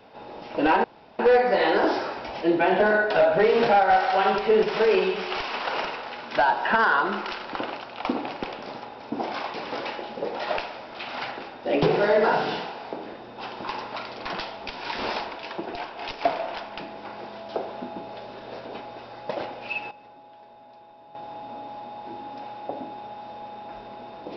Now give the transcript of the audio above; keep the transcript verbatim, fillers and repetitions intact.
And I'm Greg Zanis, inventor of Dream Car one two three dot com. Thank you very much.